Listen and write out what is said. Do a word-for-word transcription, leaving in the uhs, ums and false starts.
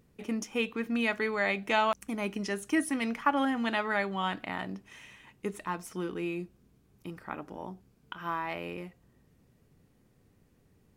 I can take with me everywhere I go, and I can just kiss him and cuddle him whenever I want, and it's absolutely incredible. I